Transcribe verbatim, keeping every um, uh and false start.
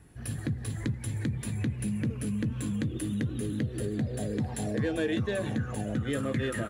Viena rytė, viena daina.